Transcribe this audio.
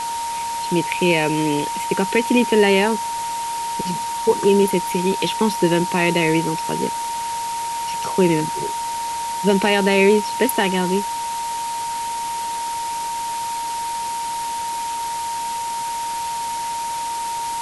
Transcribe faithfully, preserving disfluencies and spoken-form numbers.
Je mettrais, euh, c'était quoi, Pretty Little Liars. J'ai trop aimé cette série et je pense The Vampire Diaries en troisième. J'ai trop aimé. Vampire Diaries, je sais pas si t'as regardé.